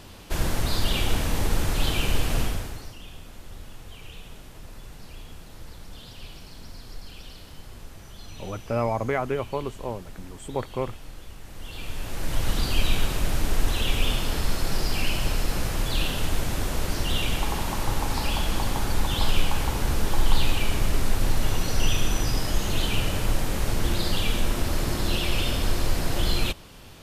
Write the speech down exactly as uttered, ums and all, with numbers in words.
هو انت لو عربيه عاديه خالص اه، لكن لو سوبر كار.